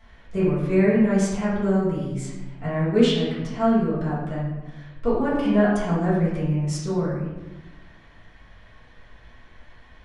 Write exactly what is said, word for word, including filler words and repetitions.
They were very nice tableaux, these, and I wish I could tell you about them, but one cannot tell everything in a story.